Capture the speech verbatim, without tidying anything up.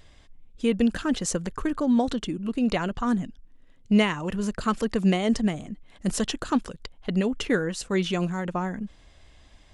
He had been conscious of the critical multitude looking down upon him. Now it was a conflict of man to man, and such a conflict had no terrors for his young heart of iron.